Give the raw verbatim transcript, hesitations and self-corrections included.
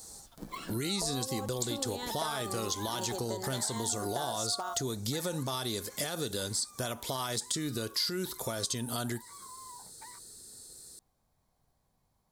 Reason is the ability to apply those logical principles or laws to a given body of evidence that applies to the truth question under